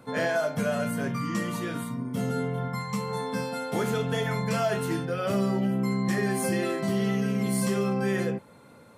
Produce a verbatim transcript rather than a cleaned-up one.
é a graça de Jesus. Hoje eu tenho gratidão, recebi seu perdão.